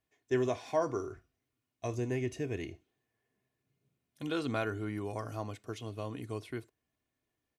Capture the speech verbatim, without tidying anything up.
They were the harbor of the negativity. And it doesn't matter who you are, how much personal development you go through.